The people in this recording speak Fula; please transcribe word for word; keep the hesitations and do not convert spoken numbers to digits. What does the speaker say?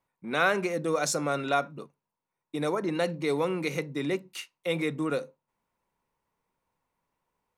naange e dow asaman laaɓɗo ina waɗi nagge wonge hedde lekki e nge dura.